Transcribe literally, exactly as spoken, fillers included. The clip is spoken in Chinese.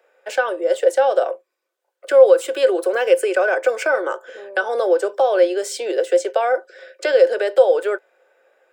上语言学校的，就是我去秘鲁总得给自己找点正事儿嘛，然后呢我就报了一个西语的学习班，这个也特别逗，就是